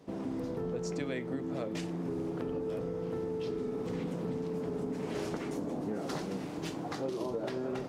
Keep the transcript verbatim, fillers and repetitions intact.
Let's do a group hug. I love that. Yeah. Hug all that.